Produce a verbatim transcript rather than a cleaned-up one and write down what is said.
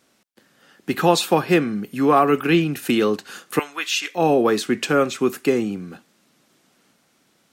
Because for him you are a green field from which he always returns with game.